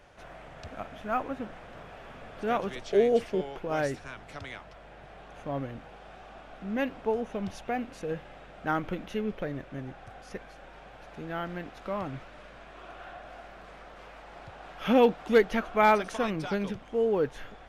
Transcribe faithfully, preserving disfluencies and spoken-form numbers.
So that was a so that was awful play from him. Mint ball from Spencer. nine point two we're playing at minute. sixty-nine minutes gone. Oh, great tackle by Alex Song. Brings it forward.